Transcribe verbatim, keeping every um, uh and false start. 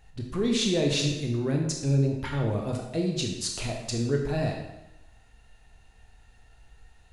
Depreciation in rent earning power of agents kept in repair.